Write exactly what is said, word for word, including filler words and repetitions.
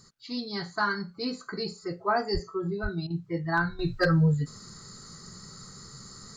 Cinia Santi scrisse quasi esclusivamente drammi per musica.